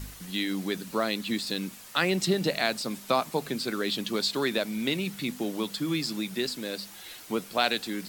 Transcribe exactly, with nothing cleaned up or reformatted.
view with Brian Houston, I intend to add some thoughtful consideration to a story that many people will too easily dismiss with platitudes